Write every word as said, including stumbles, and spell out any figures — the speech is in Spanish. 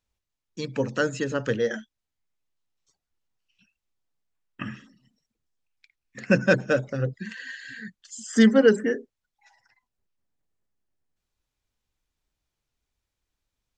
importancia esa pelea. Sí, pero es que